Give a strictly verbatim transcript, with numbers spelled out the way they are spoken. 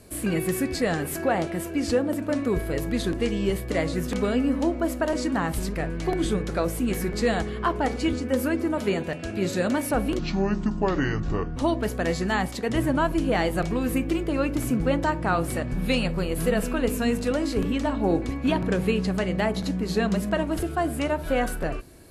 Calcinhas e sutiãs, cuecas, pijamas e pantufas, bijuterias, trajes de banho e roupas para ginástica. Conjunto calcinha e sutiã a partir de dezoito reais e noventa centavos. Pijama só vinte e oito reais e quarenta centavos. Roupas para ginástica dezenove reais a blusa e trinta e oito reais e cinquenta centavos a calça. Venha conhecer as coleções de lingerie da Hope e aproveite a variedade de pijamas para você fazer a festa.